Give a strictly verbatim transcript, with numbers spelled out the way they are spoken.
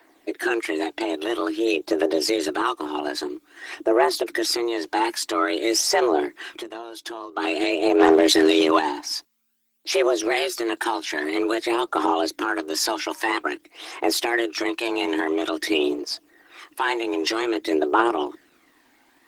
In country that paid little heed to the disease of alcoholism, the rest of Ksenia's backstory is similar to those told by A A members in the U S She was raised in a culture in which alcohol is part of the social fabric and started drinking in her middle teens, finding enjoyment in the bottle.